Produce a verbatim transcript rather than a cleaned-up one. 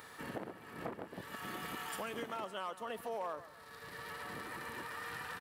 twenty-three miles an hour, twenty-four.